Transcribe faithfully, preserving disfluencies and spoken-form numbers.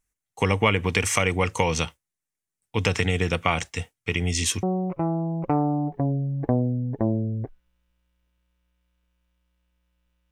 con la quale poter fare qualcosa o da tenere da parte per i mesi successivi.